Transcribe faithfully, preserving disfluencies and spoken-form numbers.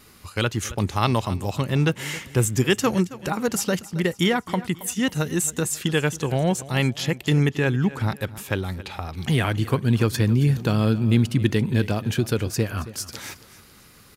relativ spontan noch am Wochenende. Das dritte, und da wird es vielleicht wieder eher komplizierter, ist, dass viele Restaurants ein Check-in mit der Luca-App verlangt haben. Ja, die kommt mir nicht aufs Handy. Da nehme ich die Bedenken der Datenschützer doch sehr ernst.